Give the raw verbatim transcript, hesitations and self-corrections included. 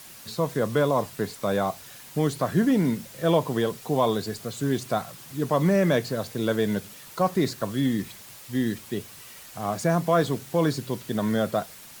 Sofia Belorfista ja muista hyvin elokuvallisista syistä jopa meemeiksi asti levinnyt katiskavyyhti. Sehän paisui poliisitutkinnan myötä